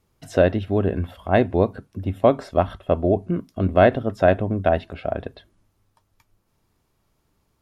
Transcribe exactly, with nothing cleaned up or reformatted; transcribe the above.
Gleichzeitig wurde in Freiburg die Volkswacht verboten und weitere Zeitungen gleichgeschaltet.